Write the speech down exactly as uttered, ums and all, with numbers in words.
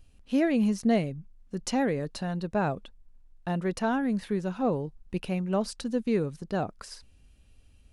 Hearing his name, the terrier turned about, and retiring through the hole, became lost to the view of the ducks.